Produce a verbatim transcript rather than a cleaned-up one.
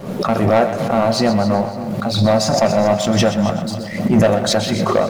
Arribat a Àsia Menor, es va separar dels seus germans i de l'exèrcit croat.